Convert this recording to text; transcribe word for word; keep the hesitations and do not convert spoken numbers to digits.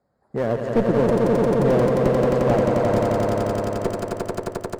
Yeah, it's typical.